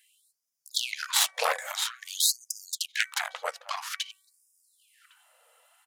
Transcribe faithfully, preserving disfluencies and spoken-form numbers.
Youth players used to be met with puffed.